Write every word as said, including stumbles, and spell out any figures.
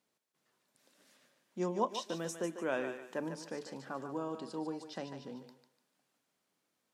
You'll watch them as they grow, demonstrating how the world is always changing.